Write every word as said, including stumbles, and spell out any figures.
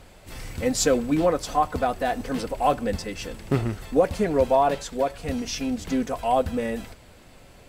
And so we want to talk about that in terms of augmentation. Mm-hmm. What can robotics, what can machines do to augment